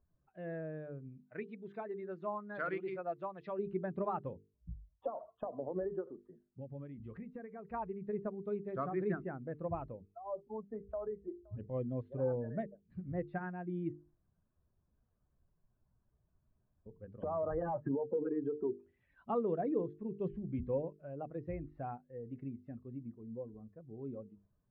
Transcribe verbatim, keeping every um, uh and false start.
eh, Ricky Buscaglia di DAZN, ciao Ricky. DAZN. Ciao Ricky, ben trovato. Ciao, ciao, buon pomeriggio a tutti. Buon pomeriggio. Cristian Recalcati di interista punto it. Ciao, ciao Cristian, ben trovato. Ciao a tutti, ciao Ricky. Ciao. E poi il nostro match analyst. Oh, ciao ragazzi, buon pomeriggio a tutti. Allora, io sfrutto subito eh, la presenza eh, di Cristian, così vi coinvolgo anche a voi. Oggi